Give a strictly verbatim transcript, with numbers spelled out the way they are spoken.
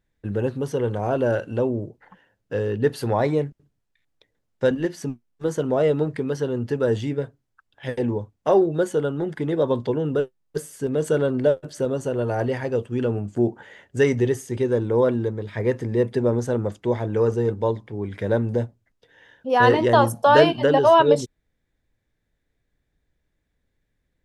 البنات مثلا على لو آه، لبس معين. فاللبس مثلا معين ممكن مثلا تبقى جيبة حلوة، او مثلا ممكن يبقى بنطلون بس مثلا لابسة مثلا عليه حاجة طويلة من فوق، زي دريس كده، اللي هو اللي من الحاجات اللي هي بتبقى مثلا مفتوحة، اللي هو زي البلطو والكلام ده. يعني انت فيعني ده ستايل ده اللي هو الستايل. مش